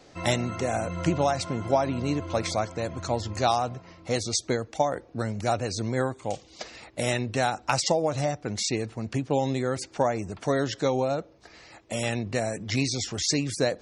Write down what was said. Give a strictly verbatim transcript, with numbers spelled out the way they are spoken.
And uh, people ask me, why do you need a place like that? Because God has a spare part room. God has a miracle. And uh, I saw what happens, Sid, when people on the earth pray. The prayers go up, and uh, Jesus receives that